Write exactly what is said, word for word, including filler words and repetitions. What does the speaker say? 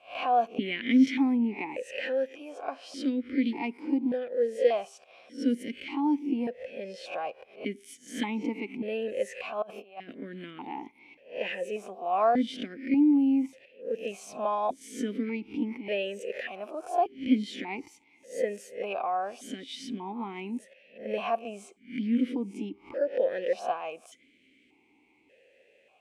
Calathea. I'm telling you guys, Calatheas are so pretty. I could not resist. So it's a Calathea pinstripe. Its scientific name is Calathea ornata. It has these large dark green leaves with these small silvery pink veins. It kind of looks like pinstripes since they are such small lines. And they have these beautiful deep purple undersides.